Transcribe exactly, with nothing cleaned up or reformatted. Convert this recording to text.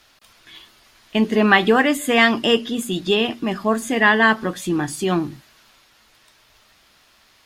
Entre mayores sean X y Y, mejor será la aproximación.